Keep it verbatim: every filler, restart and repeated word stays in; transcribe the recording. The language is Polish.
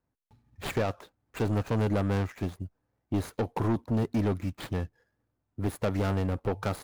Świat przeznaczony dla mężczyzn jest okrutny i logiczny, wystawiany na pokaz